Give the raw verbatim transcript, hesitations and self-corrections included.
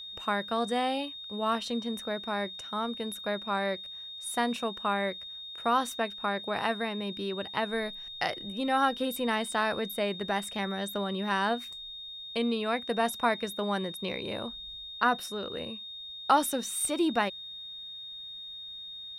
park all day. Washington Square Park, Tompkins Square Park, Central Park, Prospect Park, wherever it may be, whatever. Uh, you know how Casey Neistat would say the best camera is the one you have? In New York, the best park is the one that's near you. Absolutely. Also, City Bike.